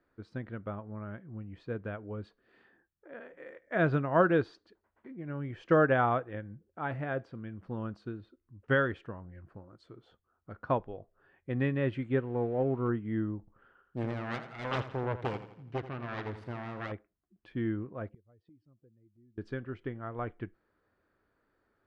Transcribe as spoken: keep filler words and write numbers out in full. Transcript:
was thinking about when I when you said that was, uh, as an artist, you know, you start out, and I had some influences, very strong influences, a couple, and then as you get a little older, you, you know, I, I like to look at different artists, and I like to, like, if I see something they do that's interesting, I like to